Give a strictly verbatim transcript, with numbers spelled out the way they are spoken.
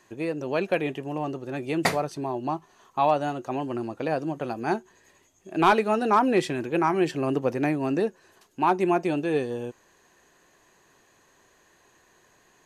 இருக்குது. இந்த wild card entry மூலம் வந்து பார்த்திங்கன்னா கேம் சுவாரஸ்யமாகுமா ஆகாதான்னு கமெண்ட் பண்ணுங்க மக்களே. அது மட்டும் இல்லாமல் நாளைக்கு வந்து நாமினேஷன் இருக்குது. நாமினேஷனில் வந்து பார்த்திங்கன்னா இவங்க வந்து மாற்றி மாற்றி வந்து